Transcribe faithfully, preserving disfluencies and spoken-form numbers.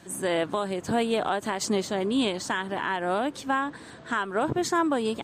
از واحدهای آتش نشانی شهر عراق و همراه بشن با یک